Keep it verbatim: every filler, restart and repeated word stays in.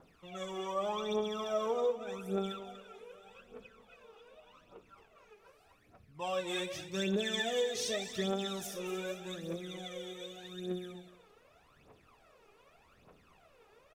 با یک دل شکسته